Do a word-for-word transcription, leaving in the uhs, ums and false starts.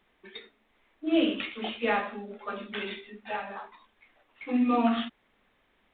Nie idź ku światu, choć błyszczy z dala. Twój mąż